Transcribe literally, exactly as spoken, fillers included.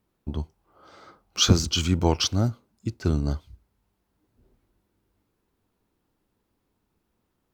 przez drzwi boczne i tylne.